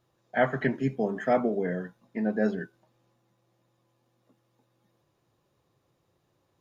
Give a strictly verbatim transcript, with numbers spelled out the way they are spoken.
African people in tribal wear in a desert.